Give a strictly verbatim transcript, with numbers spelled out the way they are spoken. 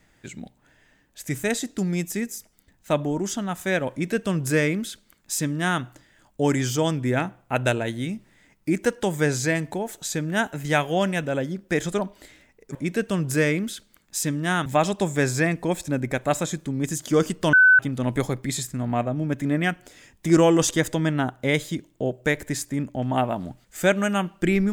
Στη θέση του Μίτσιτς θα μπορούσα να φέρω είτε τον James σε μια οριζόντια ανταλλαγή, είτε το Βεζένκοφ σε μια διαγώνια ανταλλαγή, περισσότερο είτε τον James σε μια... Βάζω το Βεζένκοφ στην αντικατάσταση του Μίτσιτς και όχι τον τον οποίο έχω επίσης στην ομάδα μου, με την έννοια τι ρόλο σκέφτομαι να έχει ο παίκτης στην ομάδα μου. Φέρνω έναν premium